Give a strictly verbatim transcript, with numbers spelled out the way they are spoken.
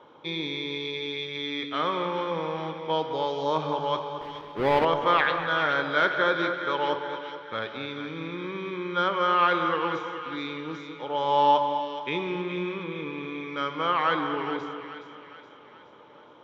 أنقض ظهرك ورفعنا لك ذكرك فإن مع العسر يسرا إن مع العسر